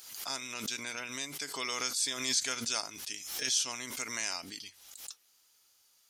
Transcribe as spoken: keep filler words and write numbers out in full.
Hanno generalmente colorazioni sgargianti e sono impermeabili.